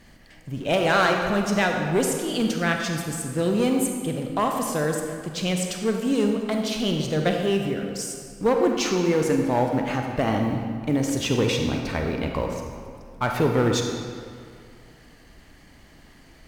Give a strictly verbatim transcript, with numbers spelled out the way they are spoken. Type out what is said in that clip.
The A I pointed out risky interactions with civilians, giving officers the chance to review and change their behaviors. What would Trulio's involvement have been in a situation like Tyre Nichols? I feel very...